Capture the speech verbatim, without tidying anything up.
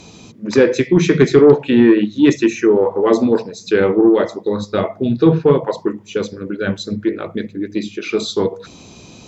взять текущие котировки, есть еще возможность вырвать около ста пунктов, поскольку сейчас мы наблюдаем эс энд пи на отметке две тысячи шестьсот.